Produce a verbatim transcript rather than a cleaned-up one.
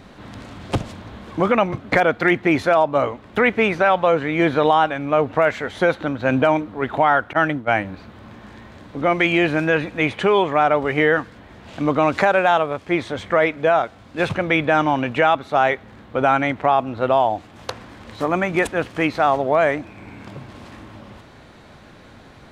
We're going to cut a three-piece elbow. Three-piece elbows are used a lot in low-pressure systems and don't require turning vanes. We're going to be using this, these tools right over here, and we're going to cut it out of a piece of straight duct. This can be done on the job site without any problems at all. So let me get this piece out of the way.